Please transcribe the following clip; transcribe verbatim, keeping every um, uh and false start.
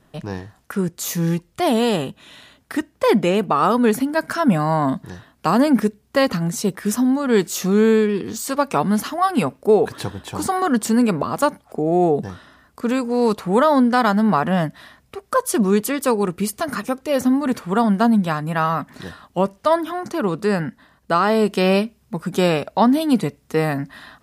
네. 그 줄 때 그때 내 마음을 생각하면 네. 나는 그때 당시에 그 선물을 줄 수밖에 없는 상황이었고 그쵸, 그쵸. 그 선물을 주는 게 맞았고 네. 그리고 돌아온다라는 말은 똑같이 물질적으로 비슷한 가격대의 선물이 돌아온다는 게 아니라 네. 어떤 형태로든 나에게 뭐 그게 언행이 됐든